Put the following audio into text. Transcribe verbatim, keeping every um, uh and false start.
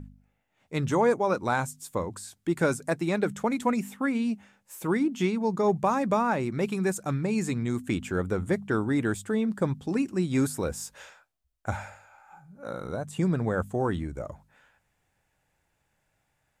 Enjoy it while it lasts, folks, because at the end of twenty twenty-three, three G will go bye-bye, making this amazing new feature of the Victor Reader stream completely useless. Uh, uh, that's humanware for you, though.